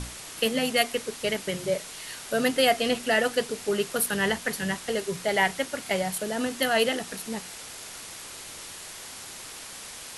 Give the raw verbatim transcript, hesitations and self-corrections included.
qué es la idea que tú quieres vender. Obviamente ya tienes claro que tu público son a las personas que les gusta el arte, porque allá solamente va a ir a las personas